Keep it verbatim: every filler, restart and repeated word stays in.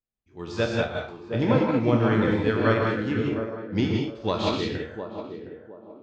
or Zepbound, and you might be wondering if they're right for you. Meet PlushCare.